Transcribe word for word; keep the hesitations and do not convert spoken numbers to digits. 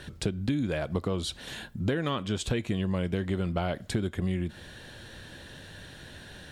to do that, because they're not just taking your money, they're giving back to the community.